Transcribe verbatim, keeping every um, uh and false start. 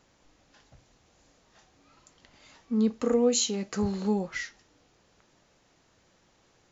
не проще эту ложь